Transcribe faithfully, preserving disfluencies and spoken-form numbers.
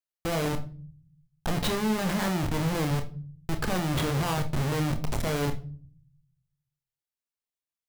Well, until your hand in him becomes your heart and then say,